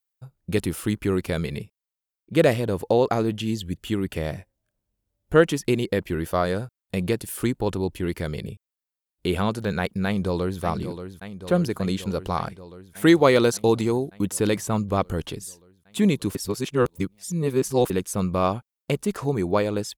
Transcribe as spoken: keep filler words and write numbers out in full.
get your free Puricare Mini. Get ahead of all allergies with Puricare. Purchase any air purifier and get a free portable Puricare Mini. one hundred ninety-nine dollars value. Terms and conditions apply. Free wireless audio with select soundbar purchase. Tune into the Snivis Select soundbar and take home a wireless